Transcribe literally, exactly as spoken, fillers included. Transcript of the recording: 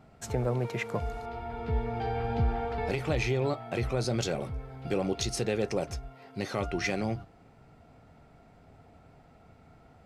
S tím velmi těžko. Rychle žil, rychle zemřel. Bylo mu třicet devět let. Nechal tu ženu,